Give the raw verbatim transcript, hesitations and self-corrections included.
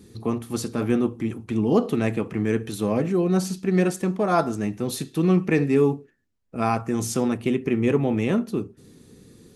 enquanto você tá vendo o pi- o piloto, né, que é o primeiro episódio, ou nessas primeiras temporadas, né? Então, se tu não prendeu a atenção naquele primeiro momento,